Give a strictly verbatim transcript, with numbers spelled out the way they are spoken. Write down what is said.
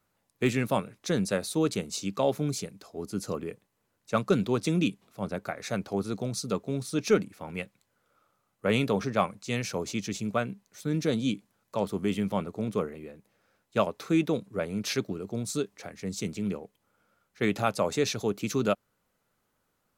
Vision Fund 正在缩减其高风险投资策略，将更多精力放在改善投资公司的公司治理方面。软银董事长兼首席执行官孙正义告诉 Vision Fund 的工作人员，要推动软银持股的公司产生现金流，这与他早些时候提出的